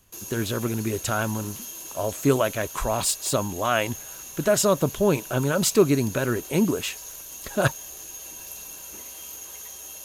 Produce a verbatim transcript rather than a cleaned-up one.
if there's ever going to be a time when I'll feel like I crossed some line. But that's not the point. I mean, I'm still getting better at English.